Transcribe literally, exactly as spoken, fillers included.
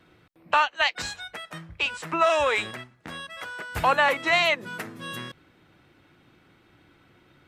Up next, it's blowing on a den.